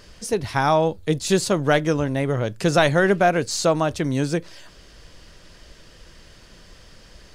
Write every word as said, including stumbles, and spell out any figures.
Is it how it's just a regular neighborhood? Because I heard about it so much in music.